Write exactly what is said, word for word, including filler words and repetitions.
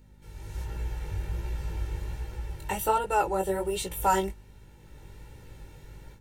I thought about whether we should find